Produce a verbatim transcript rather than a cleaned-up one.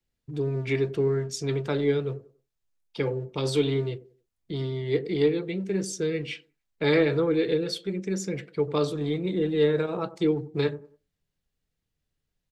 de um diretor de cinema italiano, que é o Pasolini. E, e ele é bem interessante. É, não, ele, ele é super interessante, porque o Pasolini, ele era ateu, né?